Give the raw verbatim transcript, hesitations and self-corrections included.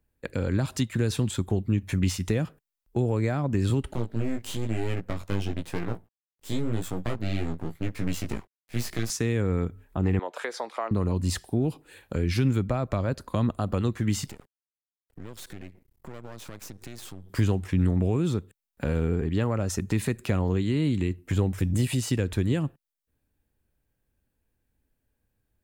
euh, l'articulation de ce contenu publicitaire au regard des autres contenus qu'il et elle partagent habituellement, qui ne sont pas des euh, contenus publicitaires. Puisque c'est euh, un élément très central dans leur discours, euh, je ne veux pas apparaître comme un panneau publicitaire. Lorsque les collaborations acceptées sont de plus en plus nombreuses, euh, eh bien voilà, cet effet de calendrier, il est de plus en plus difficile à tenir.